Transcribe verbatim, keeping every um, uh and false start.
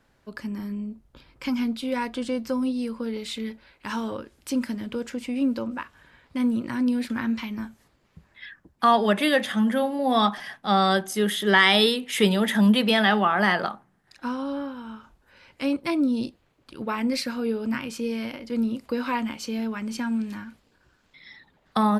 我可能看看剧啊，追追综艺，或者是然后尽可能多出去运动吧。那你呢？你有什么安排呢？哦，我这个长周末，呃，就是来水牛城这边来玩儿来了。哦，哎，那你玩的时候有哪一些？就你规划哪些玩的项目呢？嗯、